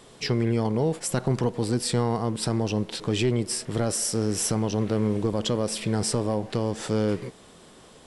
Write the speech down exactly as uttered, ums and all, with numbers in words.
milionów. Z taką propozycją samorząd Kozienic wraz z samorządem Głowaczowa sfinansował to w